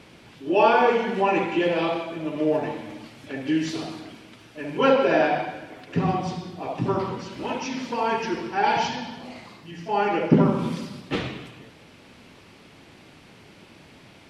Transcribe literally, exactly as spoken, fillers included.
why you want to get up in the morning and do something. And with that comes a purpose. Once you find your passion, you find a purpose.